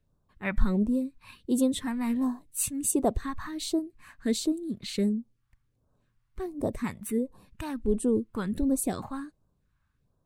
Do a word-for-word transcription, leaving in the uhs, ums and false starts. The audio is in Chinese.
而旁边已经传来了清晰的啪啪声和呻吟声，半个毯子盖不住滚动的小花。